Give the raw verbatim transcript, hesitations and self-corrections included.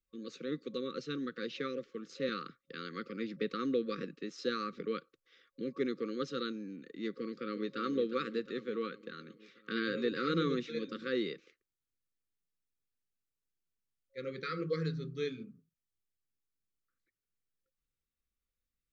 المصريين القدماء أساسا ما كانش يعرفوا الساعة، يعني ما كانوش بيتعاملوا بوحدة الساعة في الوقت. ممكن يكونوا مثلا يكونوا كانوا بيتعاملوا بوحدة ايه في الوقت. يعني أنا للأمانة مش متخيل. كانوا بيتعاملوا بوحدة الظل.